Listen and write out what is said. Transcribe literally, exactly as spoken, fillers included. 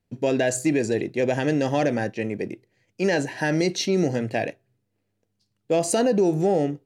فوتبال دستی بذارید یا به همه نهار مجانی بدید. این از همه چی مهمتره. داستان دوم